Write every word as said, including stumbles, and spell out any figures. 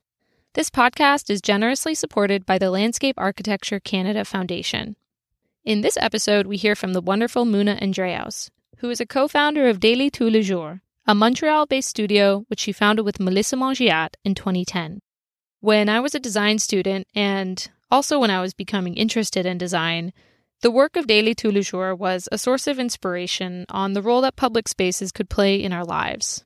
This podcast is generously supported by the Landscape Architecture Canada Foundation. In this episode, we hear from the wonderful Muna Andreaus, who is a co-founder of Daily Tous les Jours, a Montreal-based studio which she founded with Melissa Mongiat in twenty ten. When I was a design student, and also when I was becoming interested in design, the work of Daily Tous les Jours was a source of inspiration on the role that public spaces could play in our lives.